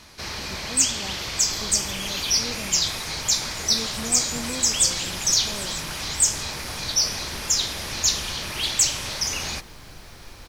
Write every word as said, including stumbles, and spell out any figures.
The intellect is of a more stable nature, and is more immovable than the corporeal nature.